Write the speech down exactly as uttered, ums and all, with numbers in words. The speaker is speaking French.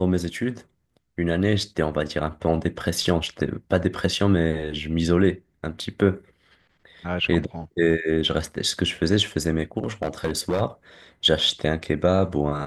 pour mes études, une année, j'étais, on va dire, un peu en dépression. J'étais pas dépression, mais je m'isolais un petit peu. Ah, je Et donc, comprends. et je restais, ce que je faisais, je faisais mes cours, je rentrais le soir, j'achetais un kebab ou un,